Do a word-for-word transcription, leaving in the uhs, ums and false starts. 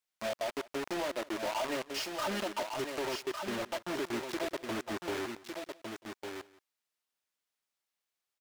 아, 나도 궁금하다고 뭐 안에 카메라가 안 있어가지고 카메라 같은 데를 찍어서 보내줄 거예요.